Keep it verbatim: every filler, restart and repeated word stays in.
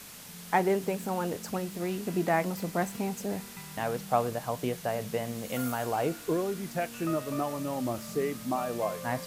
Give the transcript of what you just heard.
I didn't think someone at twenty-three could be diagnosed with breast cancer. I was probably the healthiest I had been in my life. Early detection of a melanoma saved my life. I